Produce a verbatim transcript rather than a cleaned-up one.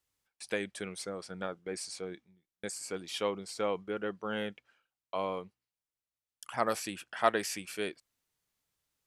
stay to themselves and not basically necessarily show themselves, build their brand, uh, how they see how they see fit.